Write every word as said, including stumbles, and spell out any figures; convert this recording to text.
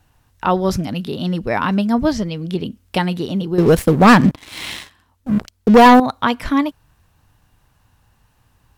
I wasn't going to get anywhere. I mean, I wasn't even getting going to get anywhere with the one. Well, I kind of